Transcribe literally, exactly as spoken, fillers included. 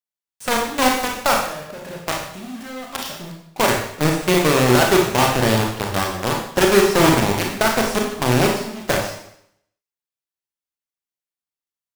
sau raportate către partid așa cum corect. În schimb, la dezbaterea electorală trebuie să urmărim dacă sunt mulți invitați.